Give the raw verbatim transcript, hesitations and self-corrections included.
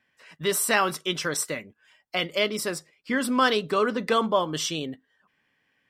This sounds interesting. And Andy says, here's money. Go to the gumball machine.